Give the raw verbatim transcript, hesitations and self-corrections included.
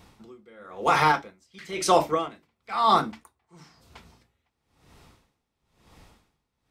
Blue barrel. What happens? He takes off running. Gone.